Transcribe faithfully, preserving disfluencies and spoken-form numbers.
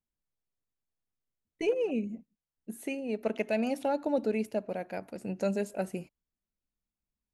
Sí, sí, porque también estaba como turista por acá, pues entonces así.